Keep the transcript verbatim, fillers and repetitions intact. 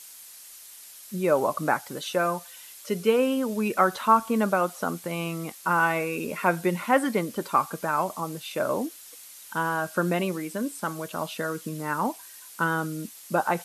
Yo, welcome back to the show. Today we are talking about something I have been hesitant to talk about on the show uh, for many reasons, some which I'll share with you now. Um, but I